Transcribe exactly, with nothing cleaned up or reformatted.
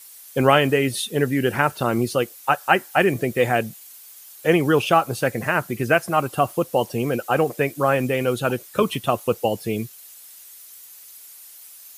And Ryan Day's interviewed at halftime. He's like, I, I, I didn't think they had any real shot in the second half because that's not a tough football team. And I don't think Ryan Day knows how to coach a tough football team.